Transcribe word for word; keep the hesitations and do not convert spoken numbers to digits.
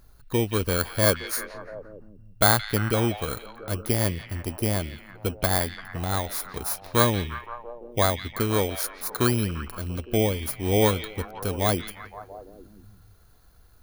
over their heads. Back and over, again and again, the bagged mouse was thrown, while the girls screamed and the boys roared with delight.